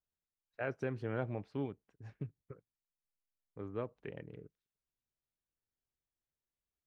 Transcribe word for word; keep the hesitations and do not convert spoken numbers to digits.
مش عايز تمشي من هناك مبسوط. بالظبط يعني.